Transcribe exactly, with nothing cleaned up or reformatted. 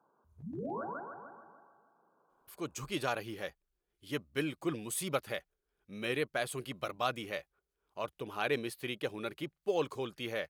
کو جھکی جا رہی ہے۔ یہ بالکل مصیبت ہے، میرے پیسوں کی بربادی ہے اور تمہارے مستری کے ہنر کی پول کھولتی ہے۔